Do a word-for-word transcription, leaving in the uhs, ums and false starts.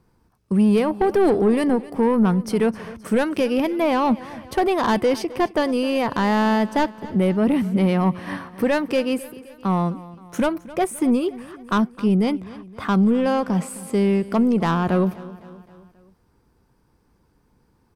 위에 호도 올려놓고 망치로 부럼깨기 했네요. 초딩 아들 시켰더니 아작 내버렸네요. 부럼깨기 어, 부럼 깼으니 악귀는 다 물러갔을 겁니다. 라고